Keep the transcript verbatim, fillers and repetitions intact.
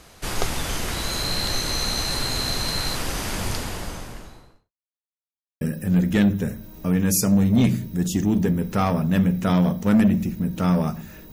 Energente, ali ne samo i njih, već i rude metala, nemetala, plemenitih metala,